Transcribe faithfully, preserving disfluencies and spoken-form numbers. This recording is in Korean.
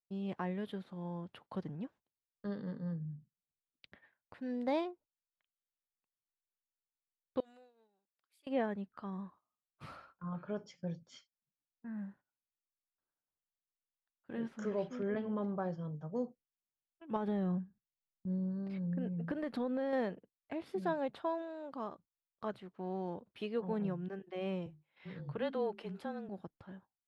알려줘서 좋거든요. 응응응. 근데 너무 빡시게 하니까. 아 그렇지, 그렇지. 응. 그 그래서 그거 힘든 블랙맘바에서 한다고? 맞아요. 근 음. 근데 저는 음. 헬스장을 처음 가 가지고 비교군이 어어. 없는데 그래도 괜찮은 것 같아요.